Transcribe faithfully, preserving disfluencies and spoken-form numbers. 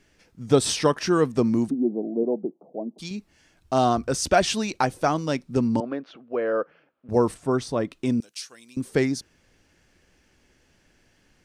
the structure of the movie is a little bit clunky. Um, especially, I found like the moments where we're first like in the training phase.